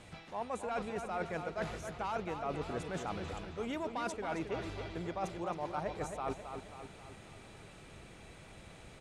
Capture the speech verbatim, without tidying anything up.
मोहम्मद सिराज भी इस साल कहता था कि स्टार गेंदबाजों की लिस्ट में शामिल था। तो ये वो पांच खिलाड़ी थे जिनके पास पूरा मौका है इस साल